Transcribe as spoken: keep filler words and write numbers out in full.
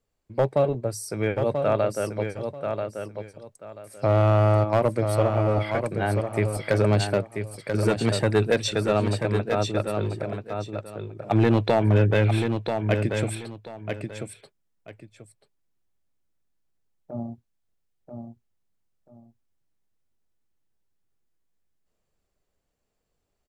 بطل بس بيغطي بطل على أداء بس البطل. بيغطي على أداء البطل. فعربي بصراحة فعربي بيضحكنا يعني بصراحة كتير في كذا بيضحكنا يعني مشهد، كتير في كذا بالذات مشهد مشهد، القرش ده بالذات لما كان مشهد القرش متعلق ده في لما كان ال... متعلق في ال... عاملينه طعم من القرش. عاملينه طعم من أكيد القرش. شفت. أكيد شفت. أكيد شفت. آه. آه. آه.